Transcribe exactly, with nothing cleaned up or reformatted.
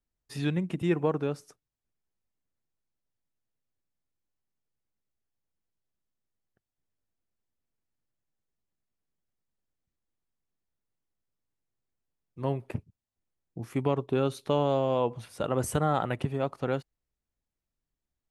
سيزونين كتير برضه يا اسطى. ممكن. وفي برضه يا اسطى مسلسل، انا بس انا انا كيفي اكتر يا اسطى.